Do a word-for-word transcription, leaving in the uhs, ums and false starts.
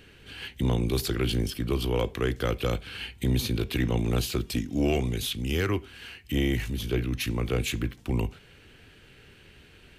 Imamo dosta građevinskih dozvola, projekata i mislim da trebamo nastaviti u ovome smjeru i mislim da idući mandat će biti puno